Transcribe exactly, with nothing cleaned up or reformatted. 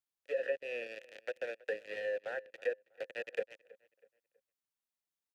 في أغاني مثلا زي معاك بجد، أغاني جميلة.